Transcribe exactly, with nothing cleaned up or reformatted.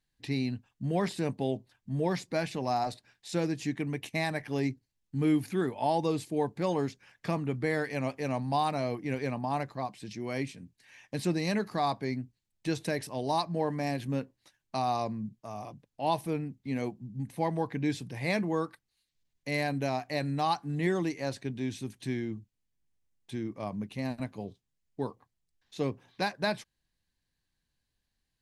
more simple, more specialized, so that you can mechanically move through. All those four pillars come to bear in a in a mono, you know, in a monocrop situation. And so the intercropping just takes a lot more management, um, uh, often, you know, far more conducive to handwork, and uh, and not nearly as conducive to to uh, mechanical work. So that that's